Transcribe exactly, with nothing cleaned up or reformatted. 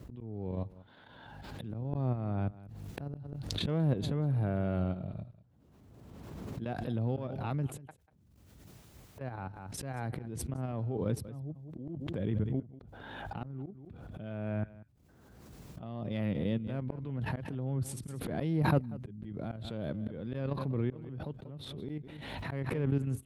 برضه اللي هو بتاع ده شبه شبه لا اللي هو عامل ساعة ساعة كده اسمها هو اسمها هوب ووب تقريبا هوب عامل ووب اه اه يعني ده برضو من الحاجات اللي هم بيستثمروا في اي حد بيبقى شا... بيبقى ليه علاقة بالرياضة بيحط نفسه ايه حاجة كده بيزنس